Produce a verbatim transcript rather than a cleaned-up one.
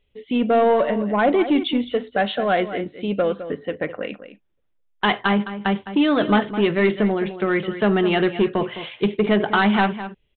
SIBO, and why did you choose to specialize in SIBO specifically? I, I, I feel it must be a very similar story to so many other people. It's because I have